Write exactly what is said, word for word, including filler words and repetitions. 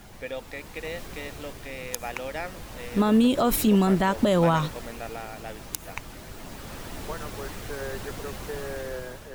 Pero ¿qué crees que es lo que valoran? Eh, Mami o fi mandak bewa. Recomendar la, la visita. Bueno, pues eh, yo creo que